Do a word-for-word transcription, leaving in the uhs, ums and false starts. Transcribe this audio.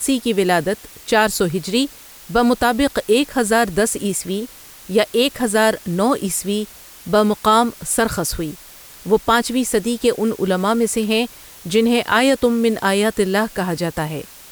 سی کی ولادت چار سو ہجری بمطابق ایک ہزار دس عیسوی یا ایک ہزار نو عیسوی بمقام سرخس ہوئی۔ وہ پانچویں صدی کے ان علماء میں سے ہیں جنہیں آیۃ من آیات اللہ کہا جاتا ہے۔